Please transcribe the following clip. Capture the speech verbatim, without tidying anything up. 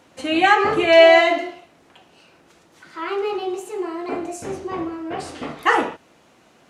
two young kid. Hi, my name is Simone and this is my mom, Roshi. Hi.